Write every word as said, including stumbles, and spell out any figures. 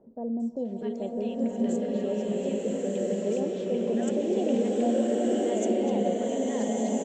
Principalmente en Recadillos y Semillas Científicos de Colón, el conocimiento de las plantas de la